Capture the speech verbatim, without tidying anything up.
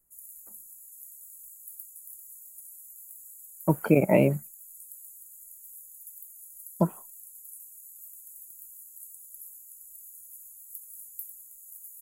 اوكي، ايوه. صح.